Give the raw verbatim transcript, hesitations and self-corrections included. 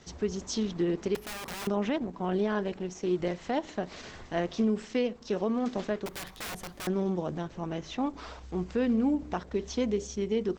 dispositif de téléphone en grand danger, donc en lien avec le C I D F F, euh, qui nous fait, qui remonte en fait au parquet un certain nombre d'informations, on peut, nous, parquetiers, décider de